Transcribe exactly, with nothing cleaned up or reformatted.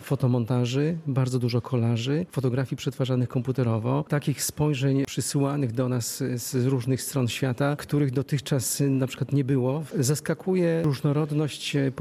fotomontaży, bardzo dużo kolaży, fotografii przetwarzanych komputerowo, takich spojrzeń przysyłanych do nas z różnych stron świata, których dotychczas na przykład nie było. Zaskakuje różnorodność